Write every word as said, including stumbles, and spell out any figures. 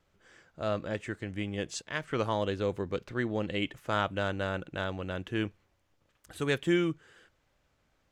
um, at your convenience after the holiday's over, but three one eight, five nine nine, nine one nine two. So we have two